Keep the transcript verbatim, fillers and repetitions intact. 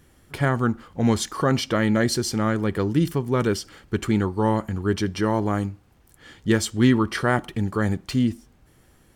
Cavern almost crunched Dionysus and I like a leaf of lettuce between a raw and rigid jawline. Yes, we were trapped in granite teeth.